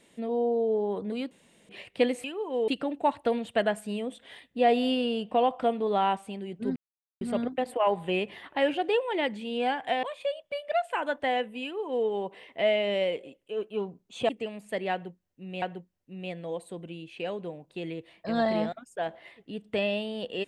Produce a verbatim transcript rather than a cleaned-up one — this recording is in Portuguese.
no, no YouTube. Que eles ficam cortando uns pedacinhos e aí colocando lá, assim, no YouTube. Só pro Uhum. pessoal ver. Aí eu já dei uma olhadinha. é, eu achei bem engraçado até, viu? É, eu, eu Sheldon tem um seriado me- menor sobre Sheldon, que ele é uma É. criança, e tem